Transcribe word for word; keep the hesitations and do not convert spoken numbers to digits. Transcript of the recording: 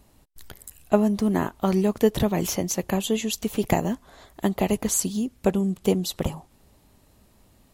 Abandonar el lloc de treball sense causa justificada, encara que sigui per un temps breu.